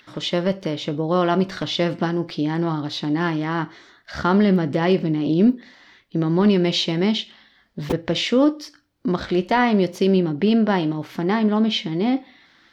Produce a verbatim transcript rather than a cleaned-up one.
חושבת שבורא עולם מתחשב בנו כי ינואר השנה היה חם למדי ונעים, עם המון ימי שמש, ופשוט מחליטה אם יוצאים עם הבימבה, עם האופניים, לא משנה,